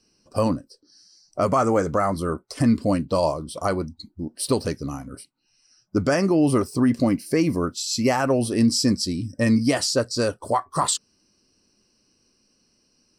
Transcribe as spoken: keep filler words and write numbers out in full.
opponent. Uh, by the way, the Browns are ten-point dogs. I would still take the Niners. The Bengals are three-point favorites. Seattle's in Cincy. And yes, that's a cross.